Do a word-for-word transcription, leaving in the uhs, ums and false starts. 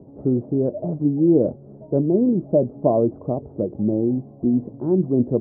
through here every year. They're mainly fed forage crops like maize, beet and winter